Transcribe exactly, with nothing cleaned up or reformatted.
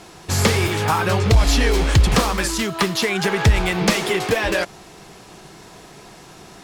I don't want you to promise you can change everything and make it better.